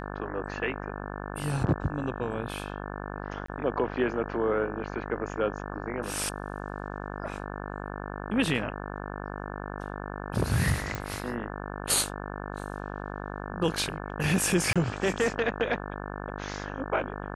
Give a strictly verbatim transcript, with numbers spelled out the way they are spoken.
tua milkshake? Yeah, manda para baixo. Não confias na tua, nas tuas capacidades de cozinha, mano? Imagina. Hum. Milkshake. É isso que eu penso. Mano,